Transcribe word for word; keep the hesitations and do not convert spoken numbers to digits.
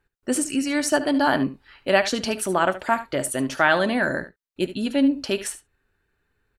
This is easier said than done. It actually takes a lot of practice and trial and error. It even takes